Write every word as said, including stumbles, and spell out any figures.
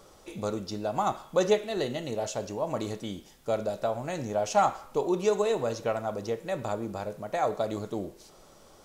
ભરૂચ જિલ્લામાં બજેટને લઈને નિરાશા જોવા મળી હતી। કરદાતાઓને નિરાશા તો ઉદ્યોગોએ વચગાળાના બજેટને ભાવિ ભારત માટે આવકાર્યું હતું।